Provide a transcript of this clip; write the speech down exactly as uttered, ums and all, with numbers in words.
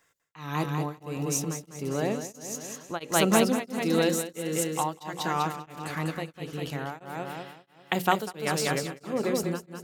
add more things to my to-do list. Like, sometimes when my to-do list is all checked off, kind of like taken care of. I felt this way yesterday. Oh, there's nothing